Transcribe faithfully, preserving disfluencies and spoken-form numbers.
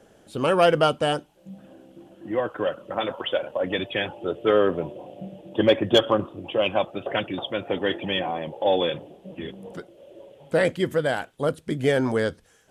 So am I right about that? You are correct, one hundred percent. If I get a chance to serve and to make a difference and try and help this country that's been so great to me, I am all in. Thank you. Thank you for that. Let's begin with